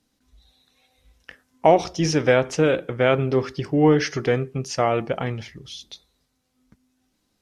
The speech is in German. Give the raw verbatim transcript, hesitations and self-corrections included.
Auch diese Werte werden durch die hohe Studentenzahl beeinflusst.